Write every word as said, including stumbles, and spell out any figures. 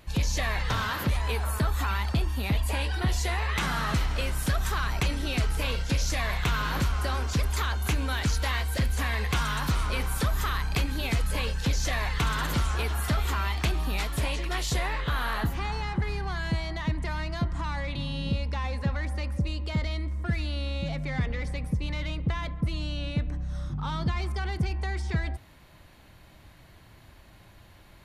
Your shirt off. It's so hot in here. Take my shirt off. It's so hot in here. Take your shirt off. Don't you talk too much. That's a turn off. It's so hot in here. Take your shirt off. It's so hot in here. Take my shirt off. Hey everyone, I'm throwing a party. Guys over six feet get in free. If you're under six feet, it ain't that deep. All guys gotta take their shirts